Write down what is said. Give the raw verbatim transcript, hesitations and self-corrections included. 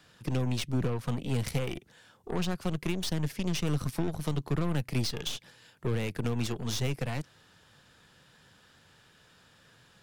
Economisch bureau van de I N G. Oorzaak van de krimp zijn de financiële gevolgen van de coronacrisis. Door de economische onzekerheid